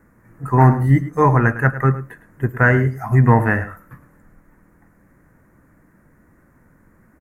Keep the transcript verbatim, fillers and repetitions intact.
grandit hors la capote de paille à ruban vert.